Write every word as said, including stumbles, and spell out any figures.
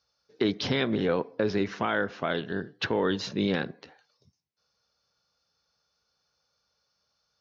A cameo as a firefighter towards the end.